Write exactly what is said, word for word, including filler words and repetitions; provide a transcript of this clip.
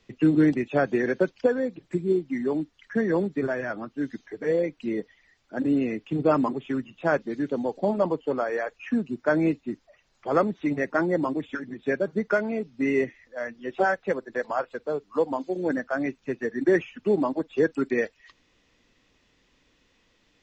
중국에 대차 되었다 때에 되게 용 용 딜라야 아주 그게 아니 김가 망고 시우지 차 되어서 뭐 콩나무 솔라야 추기 강에지 바람싱에 강에 망고 시우지 세다 그 강에 대 예차 체버데 마르셨다 로 망고원에 강에 체제인데 수도 망고 제도데